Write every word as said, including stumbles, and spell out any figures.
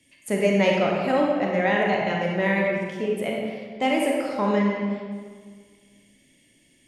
So then they got help and they're out of that now, they're married with kids, and that is a common